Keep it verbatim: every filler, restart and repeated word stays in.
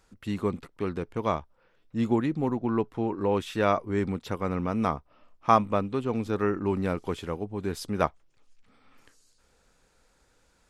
비건 특별대표가 이고리 모르굴로프 러시아 외무차관을 만나 한반도 정세를 논의할 것이라고 보도했습니다.